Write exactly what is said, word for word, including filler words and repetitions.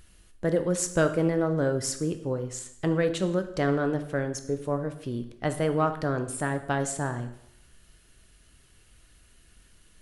But it was spoken in a low, sweet voice, and Rachel looked down on the ferns before her feet as they walked on side by side.